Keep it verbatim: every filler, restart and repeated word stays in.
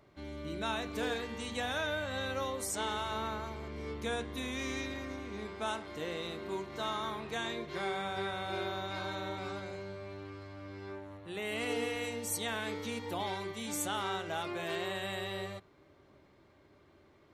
Il m'a dit hier au sein que tu partais pourtant quelqu'un. Les siens qui t'ont dit ça la veille.